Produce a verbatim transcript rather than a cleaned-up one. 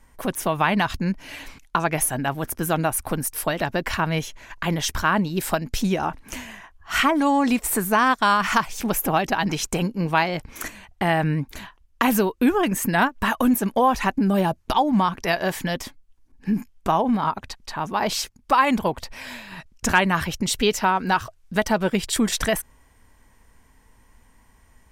kurz vor Weihnachten. Aber gestern, da wurde es besonders kunstvoll. Da bekam ich eine Sprani von Pia. Hallo, liebste Sarah. Ich musste heute an dich denken, weil... Ähm, also übrigens, ne, bei uns im Ort hat ein neuer Baumarkt eröffnet. Ein Baumarkt, da war ich beeindruckt. Drei Nachrichten später, nach Wetterbericht, Schulstress,